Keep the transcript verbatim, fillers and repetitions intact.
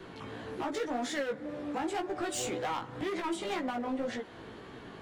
然后这种是完全不可取的。日常训练当中就是。